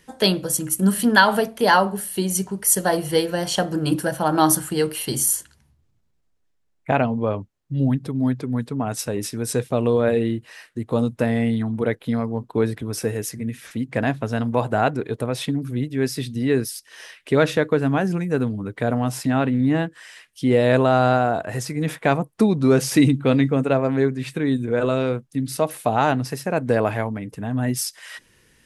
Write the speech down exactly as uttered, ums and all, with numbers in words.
tempo, assim, que no final vai ter algo físico que você vai ver e vai achar bonito, vai falar, nossa, fui eu que fiz. Caramba, muito, muito, muito massa. Aí, se você falou aí de quando tem um buraquinho, alguma coisa que você ressignifica, né? Fazendo um bordado, eu tava assistindo um vídeo esses dias que eu achei a coisa mais linda do mundo, que era uma senhorinha que ela ressignificava tudo, assim, quando encontrava meio destruído. Ela tinha um sofá, não sei se era dela realmente, né? Mas